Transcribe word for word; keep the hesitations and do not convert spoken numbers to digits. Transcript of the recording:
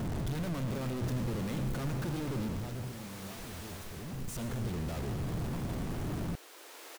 ധനമന്ത്രാലയത്തിന് പുറമെ കണക്കുകളുടെ വിഭാഗത്തിൽ നിന്നുള്ള ഉദ്യോഗസ്ഥരും സംഘത്തിലുണ്ടാകും.